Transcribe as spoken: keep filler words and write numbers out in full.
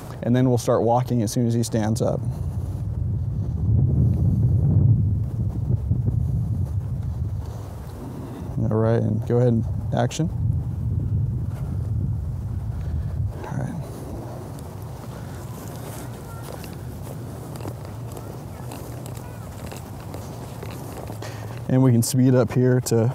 and then we'll start walking as soon as he stands up. All right, and go ahead and action. All right. And we can speed up here to